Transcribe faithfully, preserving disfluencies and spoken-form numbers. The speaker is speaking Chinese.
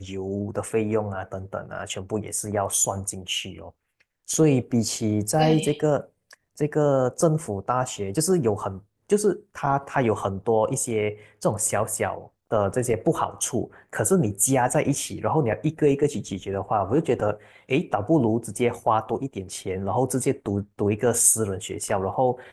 油的费用啊等等啊，全部也是要算进去哦。所以比起在这个这个政府大学，就是有很就是它它有很多一些这种小小的这些不好处，可是你加在一起，然后你要一个一个去解决的话，我就觉得，诶，倒不如直接花多一点钱，然后直接读读一个私人学校，然后